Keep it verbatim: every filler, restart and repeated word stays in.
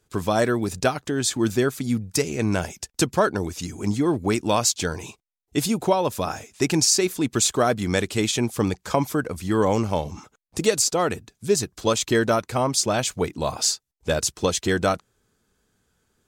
Provider with doctors who are there for you day and night to partner with you in your weight loss journey. If you qualify, they can safely prescribe you medication from the comfort of your own home. To get started, visit plushcare.com slash weight loss. That's plushcare dot com.